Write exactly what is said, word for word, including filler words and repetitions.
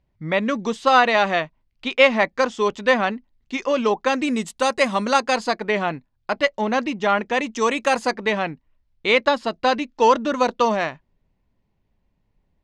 ਮੈਨੂੰ ਗੁੱਸਾ ਆ ਰਿਹਾ ਹੈ ਕਿ ਇਹ ਹੈਕਰ ਸੋਚਦੇ ਹਨ ਕਿ ਉਹ ਲੋਕਾਂ ਦੀ ਨਿੱਜਤਾ 'ਤੇ ਹਮਲਾ ਕਰ ਸਕਦੇ ਹਨ ਅਤੇ ਉਨ੍ਹਾਂ ਦੀ ਜਾਣਕਾਰੀ ਚੋਰੀ ਕਰ ਸਕਦੇ ਹਨ। ਇਹ ਤਾਂ ਸੱਤਾ ਦੀ ਘੋਰ ਦੁਰਵਰਤੋਂ ਹੈ।